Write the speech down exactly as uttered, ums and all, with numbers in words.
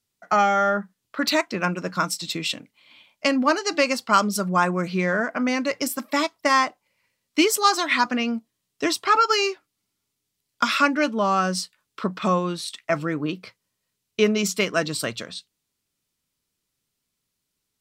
are protected under the Constitution. And one of the biggest problems of why we're here, Amanda, is the fact that these laws are happening. There's probably a hundred laws proposed every week in these state legislatures.